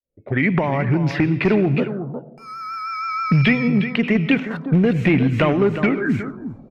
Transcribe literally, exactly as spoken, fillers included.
Krybar hun sin krone, dynket i duftende dildalle dull.